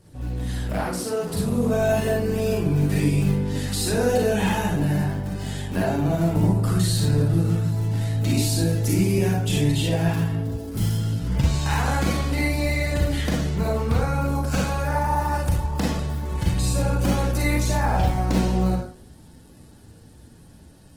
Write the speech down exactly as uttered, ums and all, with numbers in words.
Bangsa tua dan mimpi sederhana, namamu ku sebut di setiap jejak. Angin dingin memeluk erat seperti jarum.